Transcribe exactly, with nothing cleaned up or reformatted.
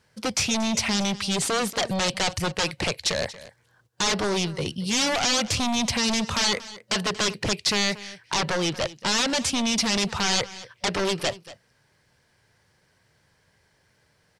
the teeny tiny pieces that make up the big picture. I believe that you are a teeny tiny part of the big picture. I believe that I'm a teeny tiny part. I believe that